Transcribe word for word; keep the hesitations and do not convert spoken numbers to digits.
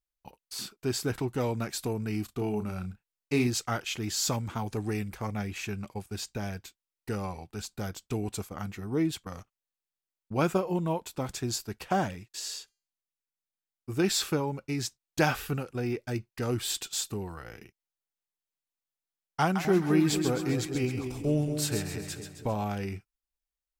this little girl next door, Neve Dornan, is actually somehow the reincarnation of this dead girl, this dead daughter for Andrea Riseborough. Whether or not that is the case, this film is definitely a ghost story. Andrea Riseborough is being haunted by